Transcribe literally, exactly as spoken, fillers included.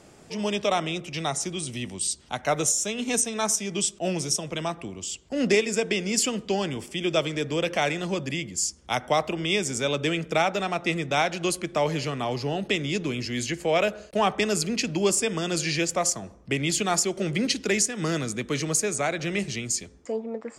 de monitoramento de nascidos vivos. A cada cem recém-nascidos, onze são prematuros. Um deles é Benício Antônio, filho da vendedora Karina Rodrigues. Há quatro meses, ela deu entrada na maternidade do Hospital Regional João Penido, em Juiz de Fora, com apenas vinte e duas semamas de gestação. Benício nasceu com vinte e três semanas, depois de uma cesárea de emergência. Sem alimentação